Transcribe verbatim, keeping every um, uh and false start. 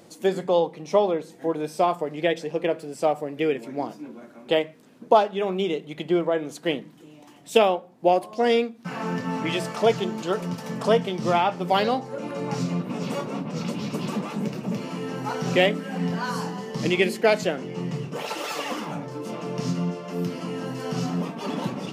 physical controllers for this software, and you can actually hook it up to the software and do it if you want. Okay, but you don't need it. You can do it right on the screen. So while it's playing, you just click and dr click and grab the vinyl. Okay, and you get a scratch sound.